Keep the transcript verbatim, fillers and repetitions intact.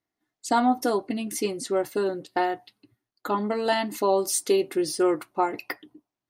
Some of the opening scenes were filmed at Cumberland Falls State Resort Park.